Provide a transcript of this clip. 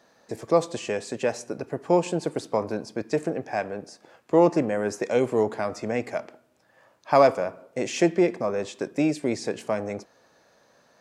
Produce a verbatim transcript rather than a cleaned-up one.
for Gloucestershire suggests that the proportions of respondents with different impairments broadly mirrors the overall county makeup. However, it should be acknowledged that these research findings